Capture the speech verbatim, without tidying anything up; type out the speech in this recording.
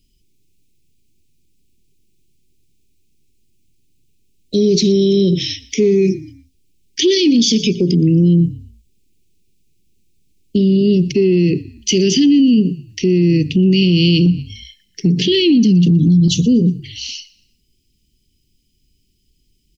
어, 저, 그, 클라이밍 시작했거든요. 음, 그, 제가 사는 그 동네에 그 클라이밍장이 좀 많아가지고,